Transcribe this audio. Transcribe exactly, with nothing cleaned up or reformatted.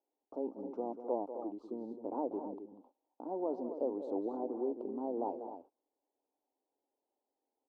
Clayton dropped off pretty soon, but I didn't. I wasn't ever so wide awake in my life.